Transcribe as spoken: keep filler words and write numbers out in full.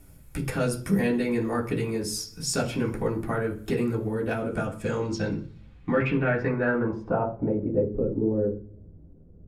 because branding and marketing is such an important part of getting the word out about films and merchandising them and stuff, maybe they put more